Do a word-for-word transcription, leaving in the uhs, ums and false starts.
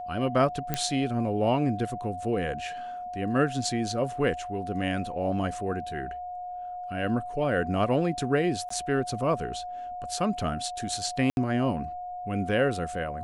I am about to proceed on a long and difficult voyage, the emergencies of which will demand all my fortitude. I am required not only to raise the spirits of others, but sometimes to sustain my own when theirs are failing.